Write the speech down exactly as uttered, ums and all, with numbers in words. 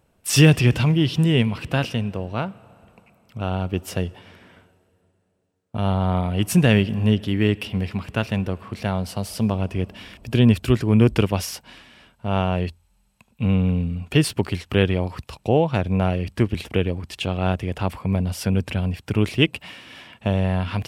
За тэгээд хамгийн ихний Магдалины дууга аа бид сая аа эзэн Давидны гивэг хэмээх Магдалины дууг хүлээн аван сонссон байгаа. Тэгээд бидний нэвтрүүлэг өнөөдөр бас аа Facebook хэлбэрээр явагдахгүй харин YouTube хэлбэрээр явагдаж байгаа. Тэгээд та бүхэн маань бас өнөөдрийн нэвтрүүлгийг хамт